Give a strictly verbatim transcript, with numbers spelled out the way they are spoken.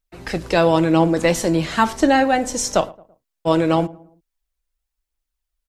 Could go on and on with this, and you have to know when to stop. On and on.